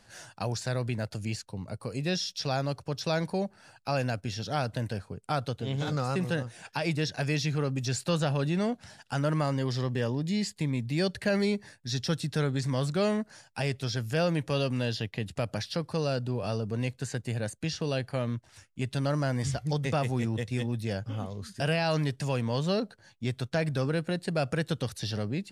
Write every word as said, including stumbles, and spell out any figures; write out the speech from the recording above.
A už sa robí na to výskum. Ako ideš článok po článku, ale napíšeš, a tento je chuj, a toto je chuj. Mm-hmm. S týmto je... A ideš a vieš ich robiť, že sto za hodinu a normálne už robia ľudí s tými diodkami, že čo ti to robí s mozgom a je to, že veľmi podobné, že keď papáš čokoládu alebo niekto sa ti hrá s pišulajkom, je to normálne sa odbavujú tí ľudia. Reálne tvoj mozog, je to tak dobre pre teba a preto to chceš robiť